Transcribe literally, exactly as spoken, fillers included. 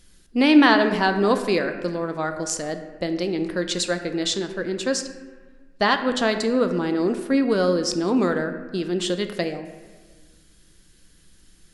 Nay, madam, have no fear, the Lord of Arkle said, bending in courteous recognition of her interest. That which I do of mine own free will is no murder, even should it fail.